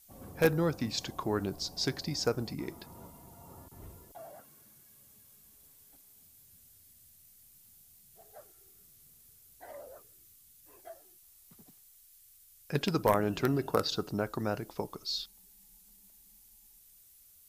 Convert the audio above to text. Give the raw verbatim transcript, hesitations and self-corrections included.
Head northeast to coordinates sixty seventy-eight. Enter the barn and turn the quest to the necromantic focus.